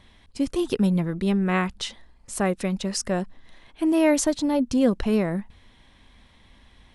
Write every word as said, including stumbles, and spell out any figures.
"To think it may never be a match," sighed Francesca, "and they are such an ideal pair."